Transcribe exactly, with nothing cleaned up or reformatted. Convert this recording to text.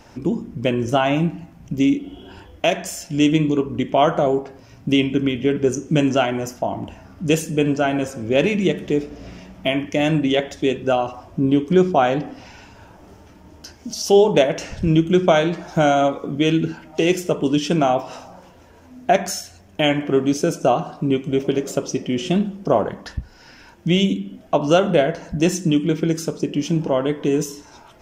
to benzene, the X leaving group depart out, the intermediate benzene is formed. This benzene is very reactive and can react with the nucleophile, so that nucleophile uh, will takes the position of X and produces the nucleophilic substitution product. We observe that this nucleophilic substitution product is